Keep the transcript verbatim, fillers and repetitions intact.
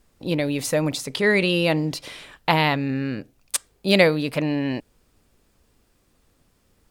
You know, you have so much security and, um, you know, you can